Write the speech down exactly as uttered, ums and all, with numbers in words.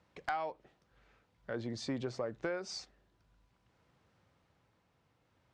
out, as you can see, just like this.